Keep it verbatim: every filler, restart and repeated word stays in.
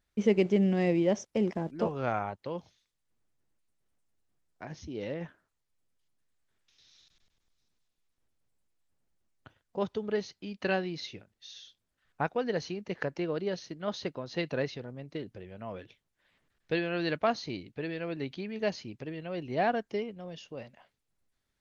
Dice que tiene nueve vidas el gato. Los gatos. Así es. Costumbres y tradiciones. ¿A cuál de las siguientes categorías no se concede tradicionalmente el premio Nobel? Premio Nobel de la Paz, sí. Premio Nobel de Química, sí. Premio Nobel de Arte, no me suena.